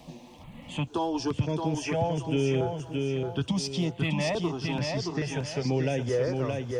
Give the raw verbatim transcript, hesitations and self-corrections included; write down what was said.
Ce temps où je prends conscience de, de, de tout ce qui est ténèbres, j'ai insisté sur ce mot-là hier.